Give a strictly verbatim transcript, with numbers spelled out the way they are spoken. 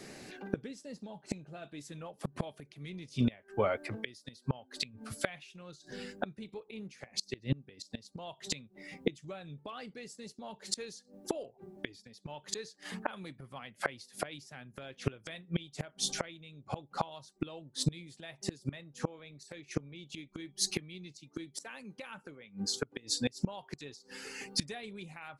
The Business Marketing Club is a not-for-profit community network of business marketing professionals and people interested in business marketing. It's run by business marketers for business marketers, and we provide face-to-face and virtual event meetups, training, podcasts, blogs, newsletters, mentoring, social media groups, community groups, and gatherings for business marketers. Today we have